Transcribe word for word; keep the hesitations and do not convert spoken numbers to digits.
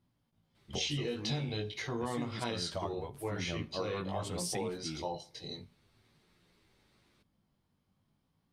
She so attended me, Corona High School, where she played on the boys' golf team.